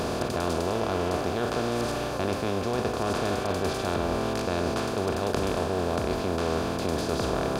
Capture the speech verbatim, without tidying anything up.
down below. I would love to hear from you. And if you enjoy the content of this channel, then it would help me a whole lot if you were to subscribe.